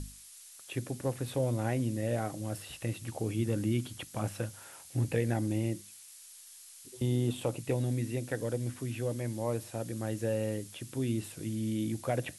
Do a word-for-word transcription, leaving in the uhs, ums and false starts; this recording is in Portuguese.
tipo professor online, né? Uma assistência de corrida ali que te passa um treinamento. E só que tem um nomezinho que agora me fugiu a memória, sabe? Mas é tipo isso. E, e o cara te